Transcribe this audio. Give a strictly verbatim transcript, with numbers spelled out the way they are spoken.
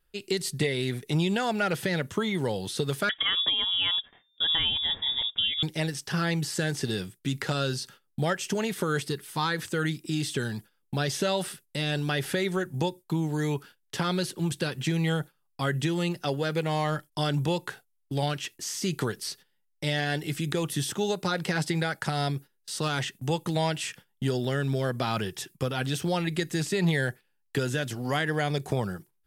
It's Dave, and you know I'm not a fan of pre-rolls, so the fact and it's time sensitive because March twenty-first at five thirty Eastern, myself and my favorite book guru, Thomas Umstattd Junior, are doing a webinar on book launch secrets. And if you go to schoolofpodcasting.com slash book launch, you'll learn more about it. But I just wanted to get this in here because that's right around the corner.